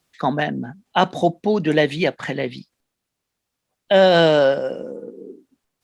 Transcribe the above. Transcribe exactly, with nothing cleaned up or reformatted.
quand même, à propos de la vie après la vie. Euh,